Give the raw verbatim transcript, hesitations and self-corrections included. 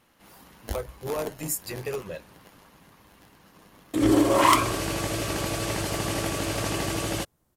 But who are these gentlemen?